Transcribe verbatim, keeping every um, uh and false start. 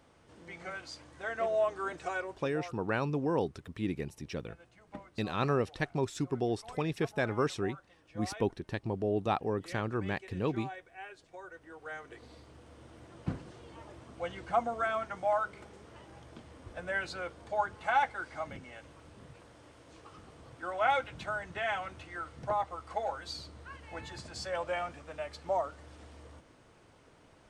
because they're no longer entitled. Players from around the world to compete against each other. In honor of Tecmo Super Bowl's twenty-fifth anniversary, we spoke to Tecmo Bowl dot org founder Matt Kenobi. As part of your rounding. When you come around to mark and there's a port tacker coming in, you're allowed to turn down to your proper course, which is to sail down to the next mark.